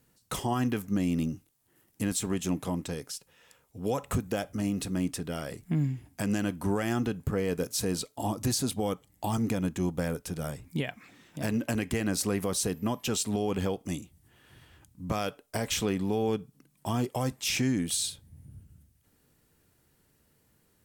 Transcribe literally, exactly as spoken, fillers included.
kind of meaning in its original context. What could that mean to me today? Mm. And then a grounded prayer that says, oh, this is what I'm going to do about it today. Yeah. yeah. And and again, as Levi said, not just Lord, help me, but actually, Lord, I, I choose